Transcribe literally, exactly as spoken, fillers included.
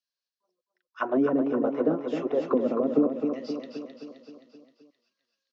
Anaiarekin batera zurezko berba bat egiten ziren.